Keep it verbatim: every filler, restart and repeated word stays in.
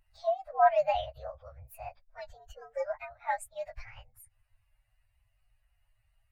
Carry the water there, the old woman said, pointing to a little outhouse near the pines.